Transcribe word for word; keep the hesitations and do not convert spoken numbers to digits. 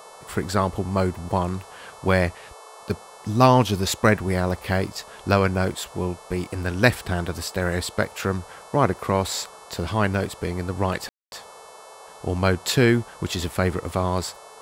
for example, mode one, where the larger the spread we allocate, lower notes will be in the left hand of the stereo spectrum, right across to the high notes being in the right hand. Or mode two, which is a favourite of ours,